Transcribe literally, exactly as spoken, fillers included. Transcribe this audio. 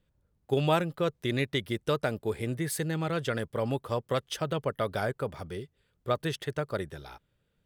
କୁମାର୍‌ଙ୍କ ତିନିଟି ଗୀତ ତାଙ୍କୁ ହିନ୍ଦୀ ସିନେମାର ଜଣେ ପ୍ରମୁଖ ପ୍ରଚ୍ଛଦପଟ ଗାୟକ ଭାବେ ପ୍ରତିଷ୍ଠିତ କରିଦେଲା ।